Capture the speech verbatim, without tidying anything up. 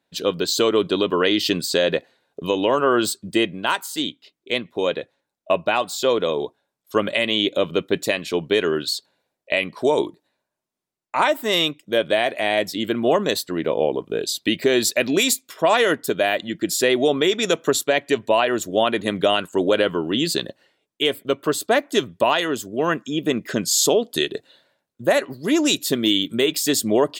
of the SOTO deliberation said the learners did not seek input about SOTO from any of the potential bidders, end quote. I think that that adds even more mystery to all of this, because at least prior to that, you could say, well, maybe the prospective buyers wanted him gone for whatever reason. If the prospective buyers weren't even consulted, that really, to me, makes this more